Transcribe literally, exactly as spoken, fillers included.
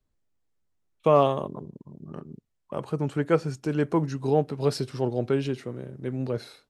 Enfin, euh, après, dans tous les cas, ça, c'était l'époque du grand, à peu près, c'est toujours le grand P S G, tu vois, mais, mais bon, bref.